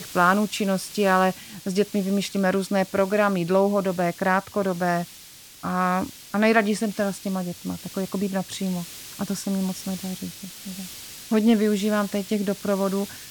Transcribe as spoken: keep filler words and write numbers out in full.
plánů činnosti, ale s dětmi vymýšlíme různé programy, dlouhodobé, krátkodobé a, a nejraději jsem teda s těma dětma, takový jako být napřímo a to se mi moc nedaří. Hodně využívám tady těch doprovodů,